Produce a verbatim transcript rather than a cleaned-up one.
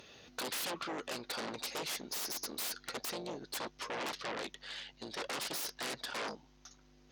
Computer and communication systems continue to proliferate in the office and home.